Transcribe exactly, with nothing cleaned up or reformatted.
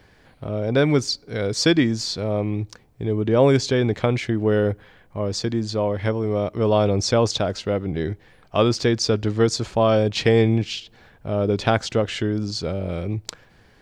Uh, and then with uh, cities, um, you know, we're the only state in the country where our cities are heavily re- reliant on sales tax revenue. Other states have diversified, changed uh, their tax structures. Um,